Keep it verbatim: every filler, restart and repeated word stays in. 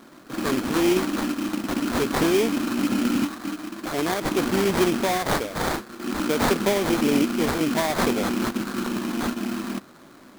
from three to two, and that's the fusion process that supposedly is impossible.